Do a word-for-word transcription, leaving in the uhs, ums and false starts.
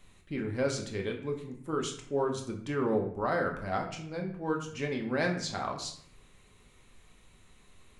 Peter hesitated, looking first towards the dear old briar patch and then towards Jenny Wren's house.